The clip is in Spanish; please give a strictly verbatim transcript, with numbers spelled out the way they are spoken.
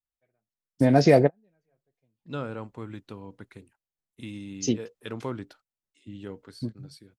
¿De una ciudad grande o una ciudad pequeña? No, era un pueblito pequeño. Y Sí. eh, era un pueblito. Y yo, pues, en Ujú. la ciudad.